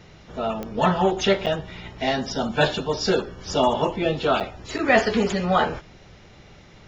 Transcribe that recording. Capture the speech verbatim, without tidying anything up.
Uh, one whole chicken and some vegetable soup. So I hope you enjoy. Two recipes in one.